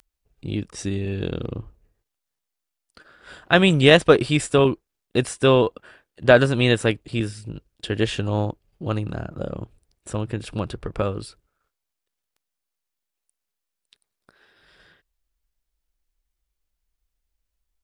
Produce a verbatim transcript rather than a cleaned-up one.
You too. I mean, yes, but he's still. It's still. That doesn't mean it's like he's traditional wanting that though. Someone can just want to propose.